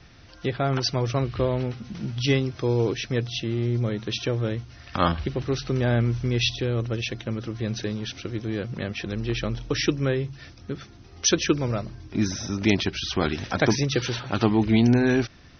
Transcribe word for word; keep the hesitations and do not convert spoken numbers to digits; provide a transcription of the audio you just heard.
Jechałem z małżonką dzień po śmierci mojej teściowej A. i po prostu miałem w mieście o dwadzieścia kilometrów więcej niż przewiduję. Miałem siedemdziesiąt. O siódmej, przed siódmą rano. I zdjęcie przysłali. A tak, to, zdjęcie przysłali. A to był gminny